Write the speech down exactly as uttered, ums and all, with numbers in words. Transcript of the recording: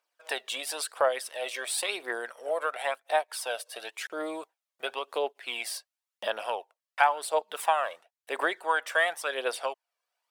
Jesus Christ as your Savior in order to have access to the true biblical peace and hope. How is hope defined? The Greek word translated as hope